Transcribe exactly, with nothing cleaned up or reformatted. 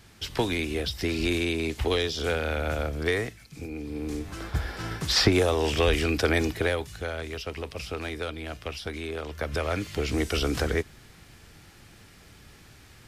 es pugui i estigui pues, eh, bé. Si l'Ajuntament creu que jo sóc la persona idònia per seguir al capdavant, doncs m'hi presentaré.